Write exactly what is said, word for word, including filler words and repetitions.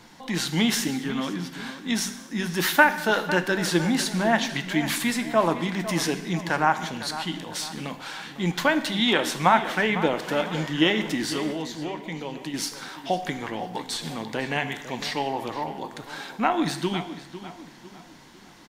What is missing, you know, is, is, is the fact uh, that there is a mismatch between physical abilities and interaction skills. You know, in twenty years, Mark Reibert uh, in the eighties uh, was working on these hopping robots, you know, dynamic control of a robot. Now he's doing